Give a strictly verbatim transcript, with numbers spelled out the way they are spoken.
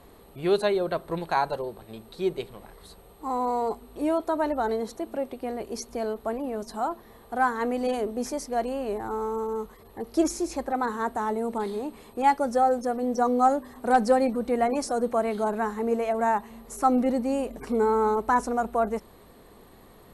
यो चाहिँ एउटा प्रमुख आधार हो भन्ने के देख्नु भएको छ? यो तपाईले भने जस्तै प्र्याक्टिकल स्केल पनि यो छ र हामीले विशेष गरी कृषि क्षेत्रमा हात हाल्यौं भने यहाँको जल जमिन जंगल र जडीबुटीलाई नै सदुपयोग गरेर हामीले एउटा समृद्धि पाँच नम्बर प्रदेश